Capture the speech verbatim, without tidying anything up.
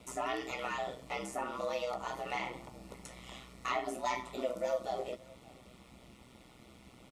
son and my and some loyal other men. I was left in a rowboat.